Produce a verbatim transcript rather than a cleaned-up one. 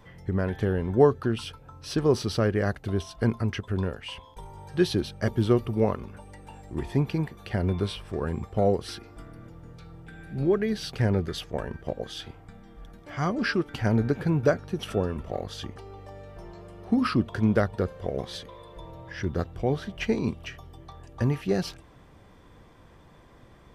humanitarian workers, civil society activists and entrepreneurs. This is episode one, Rethinking Canada's Foreign Policy. What is Canada's foreign policy? How should Canada conduct its foreign policy? Who should conduct that policy? Should that policy change? And if yes,